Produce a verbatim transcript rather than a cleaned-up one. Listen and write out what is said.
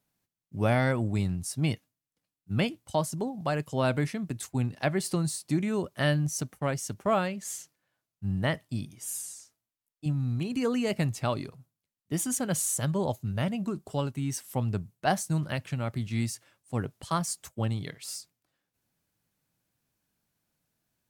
Where Winds Meet, made possible by the collaboration between Everstone Studio and, surprise surprise, NetEase. Immediately I can tell you, this is an assemble of many good qualities from the best-known action R P Gs for the past twenty years.